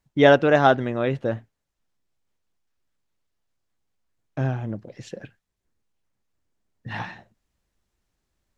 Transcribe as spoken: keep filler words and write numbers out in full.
Y ahora tú eres admin, ¿oíste? Ah, no puede ser. Ah,